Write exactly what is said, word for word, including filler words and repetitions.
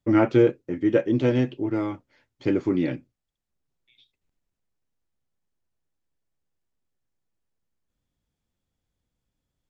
hatte, entweder Internet oder telefonieren.